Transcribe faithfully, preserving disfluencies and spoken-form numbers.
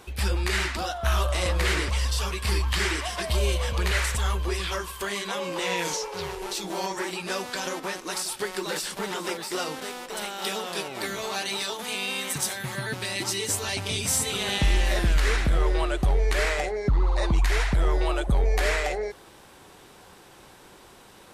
Commit, but I'll admit it. Shorty could get it again, but next time with her friend, I'm there. You already know, got her wet like some sprinklers when I lick slow. Take your good girl out of your hands and turn her bad just like A C M. Every good girl wanna go bad. Every good girl wanna go bad.